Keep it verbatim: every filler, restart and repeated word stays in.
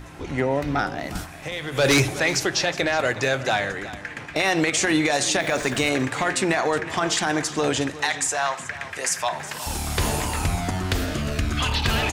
your mind. Hey everybody, thanks for checking out our Dev Diary. And make sure you guys check out the game Cartoon Network Punch Time Explosion X L this fall.